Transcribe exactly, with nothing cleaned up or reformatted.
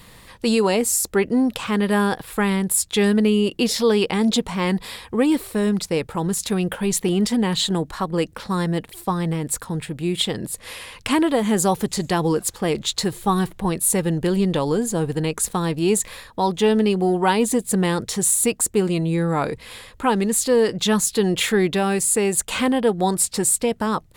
The U S, Britain, Canada, France, Germany, Italy and Japan reaffirmed their promise to increase the international public climate finance contributions. Canada has offered to double its pledge to five point seven billion dollars over the next five years, while Germany will raise its amount to six billion euro. Prime Minister Justin Trudeau says Canada wants to step up